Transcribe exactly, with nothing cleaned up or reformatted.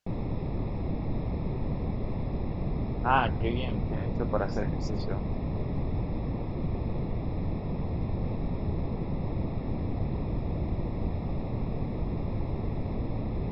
Ah, qué bien, ¿qué has hecho para hacer ejercicio?